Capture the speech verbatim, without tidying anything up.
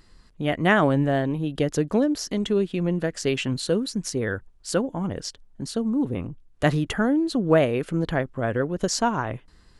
Yet now and then he gets a glimpse into a human vexation so sincere, so honest, and so moving, that he turns away from the typewriter with a sigh.